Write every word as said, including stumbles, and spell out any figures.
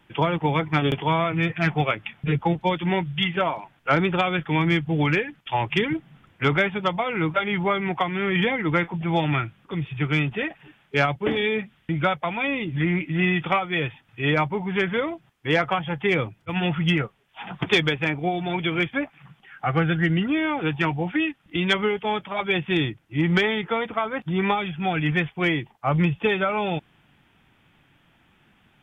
trois correct, un, deux, trois, incorrect. Des comportements bizarres. La mi traverse comme un mi pour rouler, tranquille. Le gars il saute là-bas, le gars il voit mon camion, il vient, le gars il coupe devant moi, comme si de rien n'était. Et après, le gars pas moi, il, il traverse. Et après, que j'ai fait, il a cacheté, comme mon figure. Écoutez, ben, c'est un gros manque de respect. À cause des mineurs, je tiens en profit. Il n'avait le temps de traverser. Mais quand il traverse, l'image, il fait spray. À Mystère d'Allons.